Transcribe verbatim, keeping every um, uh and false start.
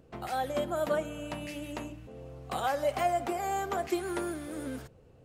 आले मवई आले ए गे मतिन